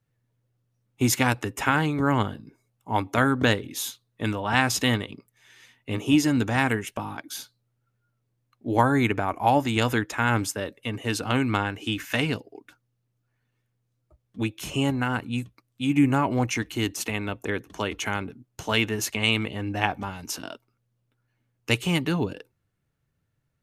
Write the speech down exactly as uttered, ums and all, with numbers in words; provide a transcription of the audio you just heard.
He's got the tying run on third base in the last inning, and he's in the batter's box, worried about all the other times that in his own mind he failed. We cannot, you you do not want your kid standing up there at the plate trying to play this game in that mindset. They can't do it.